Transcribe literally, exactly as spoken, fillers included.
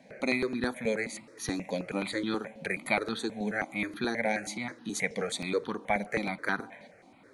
predio Miraflores se encontró al señor Ricardo Segura en flagrancia y se procedió por parte de la C A R